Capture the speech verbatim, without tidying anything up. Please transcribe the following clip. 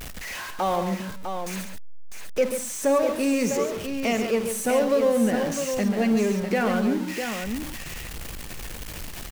Um, um, it's so easy, and it's so little mess, and when you're done,